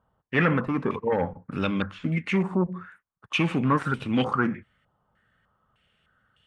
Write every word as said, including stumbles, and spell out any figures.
غير لما تيجي تقراه، لما تيجي تشوفه تشوفه بنظرة المخرج.